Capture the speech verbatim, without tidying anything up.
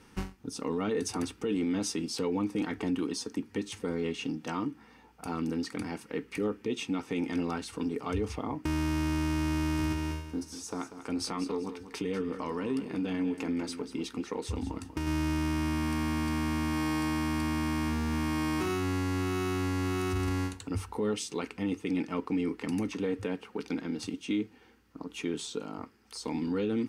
That's alright. It sounds pretty messy. So one thing I can do is set the pitch variation down. Um, then it's going to have a pure pitch, nothing analyzed from the audio file. It's going to sound a lot clearer already, and then we can mess with these controls some more. And of course, like anything in Alchemy, we can modulate that with an M S E G. I'll choose uh, some rhythm.